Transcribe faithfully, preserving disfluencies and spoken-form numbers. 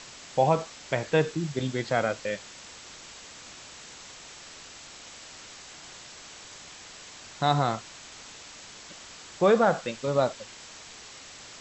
बहुत बेहतर थी दिल बेचारा से। हाँ हाँ, कोई बात नहीं, कोई बात नहीं।